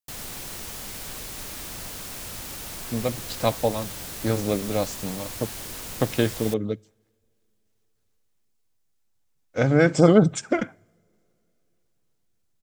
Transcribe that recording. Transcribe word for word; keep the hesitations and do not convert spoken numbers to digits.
Bunda bir kitap falan yazılabilir aslında. Çok, çok keyifli olabilir. Evet, evet.